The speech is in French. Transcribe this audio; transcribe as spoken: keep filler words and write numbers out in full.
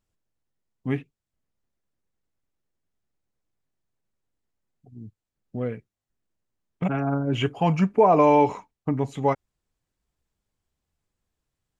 Oui. Ouais. Ben, je prends du poids alors dans ce voyage.